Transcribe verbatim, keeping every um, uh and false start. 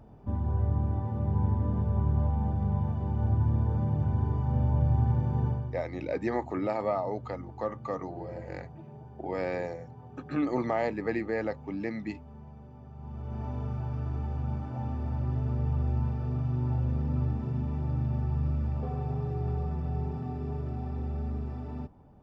يعني القديمة كلها بقى عوكل وكركر و و قول معايا اللي بالي بالك واللمبي.